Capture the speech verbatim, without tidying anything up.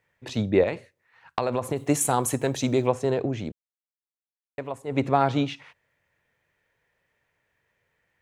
příběh, ale vlastně ty sám si ten příběh vlastně neužíváš. Vlastně vytváříš